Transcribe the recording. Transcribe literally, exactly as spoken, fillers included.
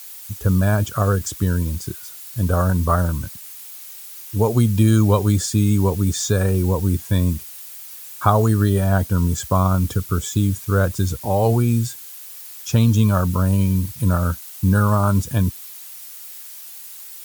to match our experiences and our environment. What we do, what we see, what we say, what we think, how we react and respond to perceived threats is always changing our brain and our neurons and